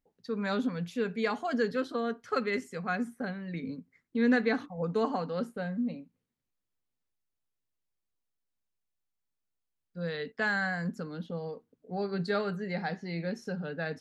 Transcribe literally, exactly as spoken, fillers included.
就没有什么去的必要，或者就说特别喜欢森林，因为那边好多好多森林。对，但怎么说，我我觉得我自己还是一个适合在